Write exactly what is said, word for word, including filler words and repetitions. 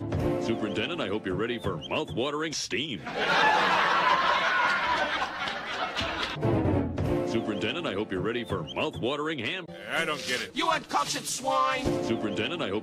Superintendent, I hope you're ready for mouth-watering steam. Superintendent, I hope you're ready for mouth-watering ham. I don't get it. You uncultured swine! Superintendent, I hope